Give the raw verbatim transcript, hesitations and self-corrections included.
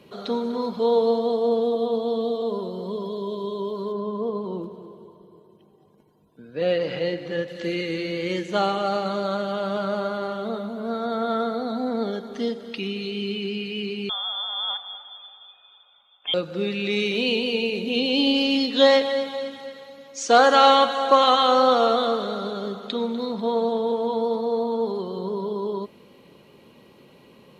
तुम हो वहदते ज़ात की तबलीग सरापा तुम हो